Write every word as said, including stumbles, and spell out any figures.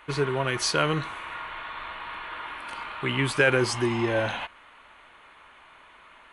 Visit one eighty-seven. We use that as the uh,